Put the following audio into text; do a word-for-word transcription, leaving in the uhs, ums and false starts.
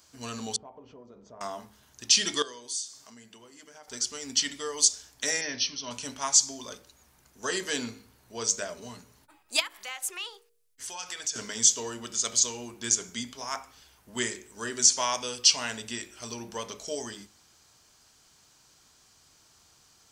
one of the most popular shows at the time. The Cheetah Girls. I mean, do I even have to explain the Cheetah Girls? And she was on Kim Possible. Like, Raven was that one. Yep, that's me. Before I get into the main story with this episode, there's a B plot with Raven's father trying to get her little brother Corey